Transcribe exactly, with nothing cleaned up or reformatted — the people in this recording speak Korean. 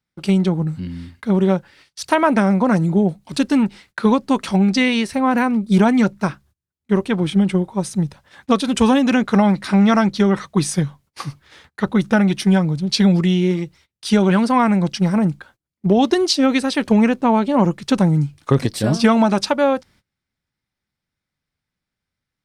개인적으로는. 음. 그러니까 우리가 수탈만 당한 건 아니고 어쨌든 그것도 경제 생활의 한 일환이었다. 이렇게 보시면 좋을 것 같습니다. 근데 어쨌든 조선인들은 그런 강렬한 기억을 갖고 있어요. 갖고 있다는 게 중요한 거죠. 지금 우리의 기억을 형성하는 것 중에 하나니까. 모든 지역이 사실 동일했다고 하기는 어렵겠죠, 당연히. 그렇겠죠. 지역마다 차별